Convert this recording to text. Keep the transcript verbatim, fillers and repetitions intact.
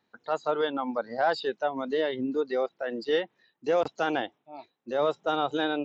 अठरा survey number ह्या शेतामध्ये हिंदू देवस्थानचे देवस्थान आहे. देवस्थान असल्यानंतर